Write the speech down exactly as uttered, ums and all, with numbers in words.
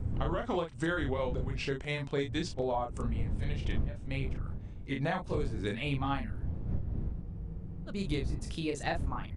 I recollect very well that when Chopin played this ballade for me and finished in F major, it now closes in A minor. B gives its key as F minor.